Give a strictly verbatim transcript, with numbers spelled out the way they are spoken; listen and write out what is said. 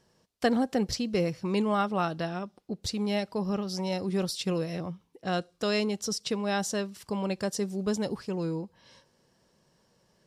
Tenhle ten příběh minulá vláda upřímně jako hrozně už rozčiluje. Jo. To je něco, s čemu já se v komunikaci vůbec neuchyluju.